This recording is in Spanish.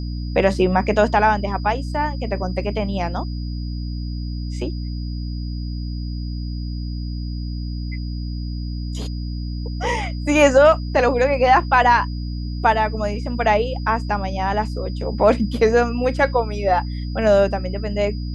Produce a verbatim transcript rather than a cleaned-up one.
Pero sí, más que todo está la bandeja paisa, que te conté que tenía, ¿no? Sí. Sí, eso te lo juro que quedas para, para, como dicen por ahí, hasta mañana a las ocho, porque eso es mucha comida. Bueno, también depende de